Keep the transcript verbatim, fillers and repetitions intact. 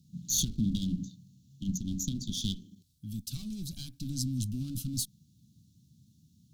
circumvent internet censorship. Vitaliev's activism was born from his